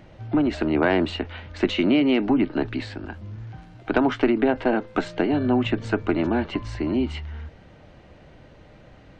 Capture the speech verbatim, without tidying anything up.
Мы не сомневаемся, сочинение будет написано. Потому что ребята постоянно учатся понимать и ценить